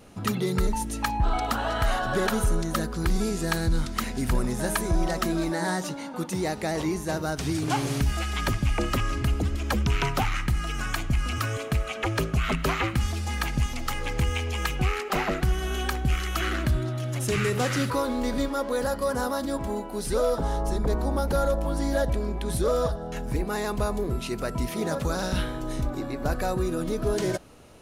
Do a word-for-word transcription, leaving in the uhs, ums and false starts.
To the next baby siniza kulizana ivoniza sila kinginachi kuti yakaliza bavini Sembe bachikondi vima bwela kona manyupukuzo Sembe kumangalo punzira tuntuzo Vima yamba munche patifira pwa Ibi baka wilo nikolera